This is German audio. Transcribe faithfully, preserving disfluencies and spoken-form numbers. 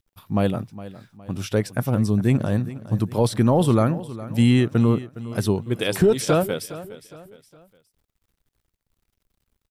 Mailand. Und du steigst einfach in so ein Ding ein und du brauchst genauso lang, wie wenn du, also mit der kürzer,